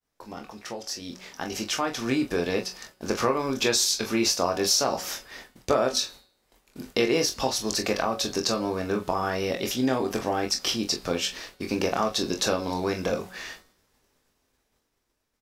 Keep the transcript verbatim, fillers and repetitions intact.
Command Control T, and if you try to reboot it, the program will just restart itself. But it is possible to get out of the terminal window by, uh, if you know the right key to push, you can get out of the terminal window.